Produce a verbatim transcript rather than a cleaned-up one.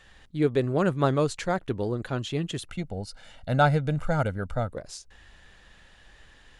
You have been one of my most tractable and conscientious pupils, and I have been proud of your progress.